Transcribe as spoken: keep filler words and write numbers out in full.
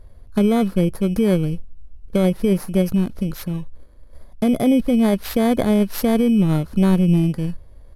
I love Rachel dearly, though I fear she does not think so. And anything I have said, I have said in love, not in anger.